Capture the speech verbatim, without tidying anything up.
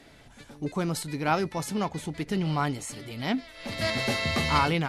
u kojima se odigravaju, posebno ako su u pitanju manje sredine. Ali na